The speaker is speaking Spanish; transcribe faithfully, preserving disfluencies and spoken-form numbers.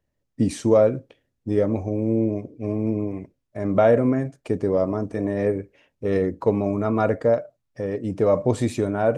visual, digamos, un, un environment que te va a mantener eh, como una marca eh, y te va a posicionar